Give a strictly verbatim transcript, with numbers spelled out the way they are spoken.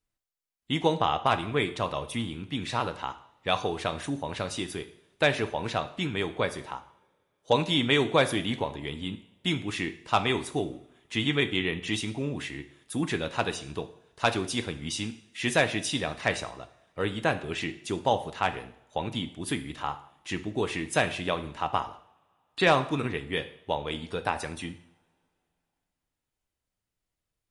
李广把霸陵尉召到军营，并杀了他，然后上书皇上谢罪。但是皇上并没有怪罪他。皇帝没有怪罪李广的原因，并不是他没有错误，只因为别人执行公务时阻止了他的行动，他就记恨于心，实在是气量太小了。而一旦得势就报复他人，皇帝不罪于他，只不过是暂时要用他罢了。这样不能忍怨，枉为一个大将军。